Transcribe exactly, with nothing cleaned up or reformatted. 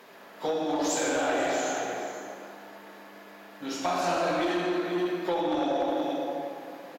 ¿Cómo será eso? Nos pasa también como